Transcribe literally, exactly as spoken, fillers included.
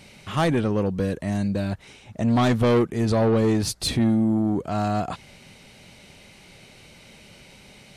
hide it a little bit, and uh, and my vote is always to uh,